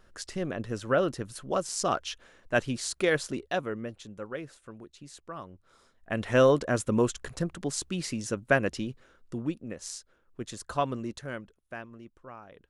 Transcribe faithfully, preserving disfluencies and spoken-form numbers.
him and his relatives was such that he scarcely ever mentioned the race from which he sprung, and held as the most contemptible species of vanity the weakness which is commonly termed family pride.